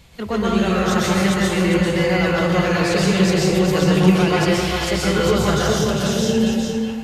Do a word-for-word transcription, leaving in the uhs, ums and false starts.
Cuando los agentes pudieron tener a la relación que se encuentran principales, se produjo